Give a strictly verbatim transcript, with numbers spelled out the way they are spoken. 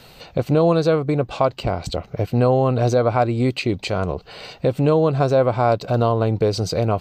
If no one has ever been a podcaster, if no one has ever had a YouTube channel, if no one has ever had an online business in a